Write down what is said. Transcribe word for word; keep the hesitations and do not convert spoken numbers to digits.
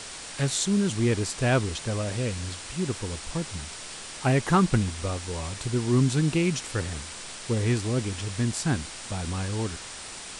As soon as we had established Delahaye in his beautiful apartment, I accompanied Bavois to the rooms engaged for him, where his luggage had been sent by my order.